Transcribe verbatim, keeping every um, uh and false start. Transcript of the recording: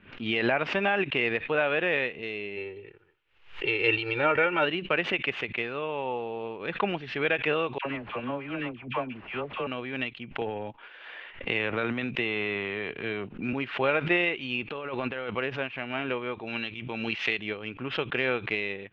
Y el Arsenal, que después de haber eh, eh, eliminado al Real Madrid, parece que se quedó... Es como si se hubiera quedado con... con no vi un equipo ambicioso, no vi un equipo eh, realmente eh, muy fuerte, y todo lo contrario, el Paris Saint-Germain lo veo como un equipo muy serio. Incluso creo que